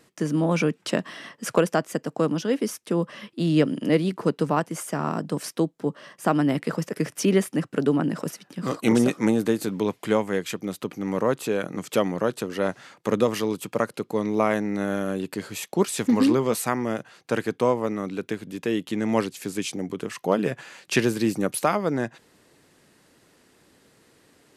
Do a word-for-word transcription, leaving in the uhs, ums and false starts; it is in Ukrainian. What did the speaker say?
зможуть скористатися такою можливістю і рік готуватися до вступу саме на якихось таких цілісних, продуманих освітніх ну, курсах. І мені, мені здається, було б кльово, якщо б в наступному році, ну в цьому році вже продовжили цю практику онлайн якихось курсів, mm-hmm. можливо, саме таргетовано для тих дітей, які не можуть фізично бути в школі через різні обставини.